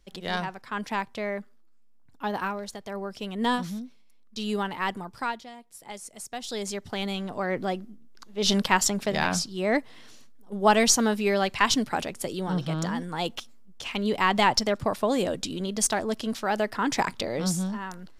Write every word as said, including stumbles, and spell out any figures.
Like if yeah. you have a contractor, are the hours that they're working enough? Mm-hmm. Do you want to add more projects, as especially as you're planning or like vision casting for the yeah. next year? What are some of your like passion projects that you want mm-hmm. to get done? Like, can you add that to their portfolio? Do you need to start looking for other contractors? Mm-hmm. Um,